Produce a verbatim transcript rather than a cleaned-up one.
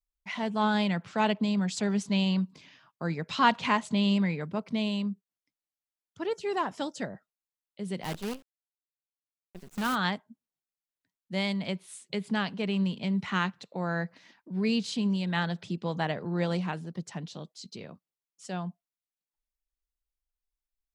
headline or product name or service name or your podcast name or your book name. Put it through that filter. Is it edgy? If it's not, then it's it's not getting the impact or reaching the amount of people that it really has the potential to do. So